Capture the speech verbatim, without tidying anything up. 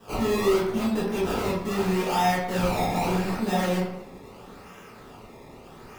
Sürekli de pek sevdiği bir ayakları olmalı.